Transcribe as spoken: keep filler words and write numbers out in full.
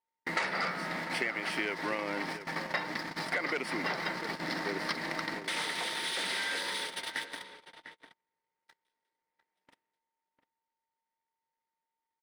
championship run. It's kind of bittersweet. bittersweet.